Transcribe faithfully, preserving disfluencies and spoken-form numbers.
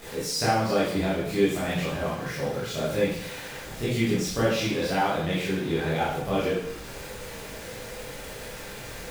it sounds like you have a good financial head on your shoulders. So I think I think you can spreadsheet this out and make sure that you have got the budget